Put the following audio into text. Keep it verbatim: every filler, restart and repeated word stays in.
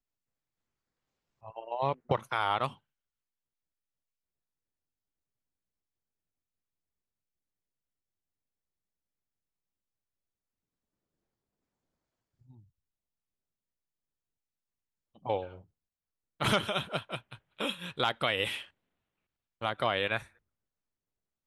อ๋อปวดขาเนาะอืมโอ้ลาก่อยลาก่อยนะ